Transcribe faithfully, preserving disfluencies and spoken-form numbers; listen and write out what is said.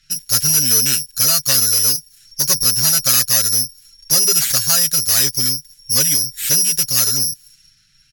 కథనంలోని కళాకారులలో ఒక ప్రధాన కళాకారుడు, కొందరు సహాయక గాయకులు మరియు సంగీతకారులు